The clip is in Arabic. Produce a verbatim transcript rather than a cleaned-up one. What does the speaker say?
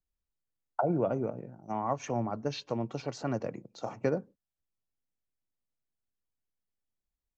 ايوه ايوه ايوه، انا ما اعرفش، هو ما عداش تمنتاشر سنه تقريبا، صح كده؟